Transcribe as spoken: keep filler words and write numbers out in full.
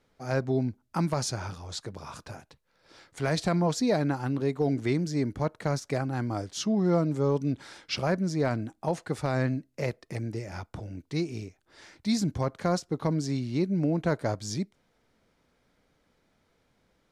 Album Am Wasser herausgebracht hat. Vielleicht haben auch Sie eine Anregung, wem Sie im Podcast gerne einmal zuhören würden. Schreiben Sie an aufgefallen at m d r punkt d e. Diesen Podcast bekommen Sie jeden Montag ab siebzehn Uhr